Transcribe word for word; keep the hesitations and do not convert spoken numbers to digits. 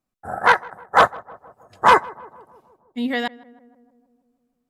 Can you hear that?